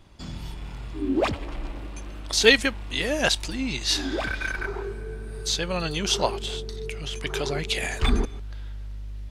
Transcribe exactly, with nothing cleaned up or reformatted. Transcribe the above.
Save it. Yes, please. Save it on a new slot. Just because I can.